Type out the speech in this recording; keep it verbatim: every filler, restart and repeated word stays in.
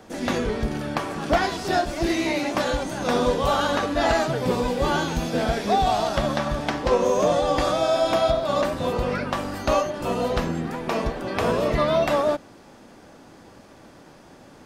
Precious Jesus, the wonderful wonder you are. Oh, oh, oh, oh, oh, oh, oh, oh.